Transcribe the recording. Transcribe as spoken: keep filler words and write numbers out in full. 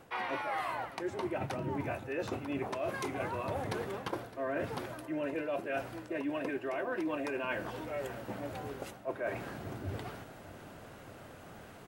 Okay, here's what we got, brother. We got this. You need a glove? You got a glove? All right. You want to hit it off that? Yeah, you want to hit a driver or do you want to hit an iron? Okay.